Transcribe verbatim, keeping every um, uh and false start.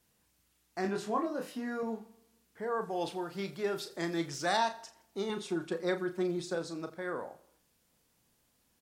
And it's one of the few parables where he gives an exact answer to everything he says in the parable.